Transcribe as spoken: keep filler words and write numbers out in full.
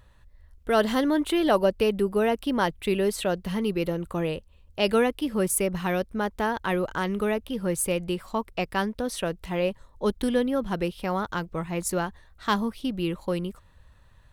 প্ৰধানমন্ত্ৰীয়ে লগতে দুগৰাকী মাতৃলৈ শ্ৰদ্ধা নিবেদন কৰে, এগৰাকী হৈছে ভাৰত মাতা আৰু আনগৰাকী হৈছে দেশক একান্ত শ্ৰদ্ধাৰে অতুলনীয়ভাৱে সেৱা আগবঢ়াই যোৱা সাহসী বীৰ সৈনিকসকল।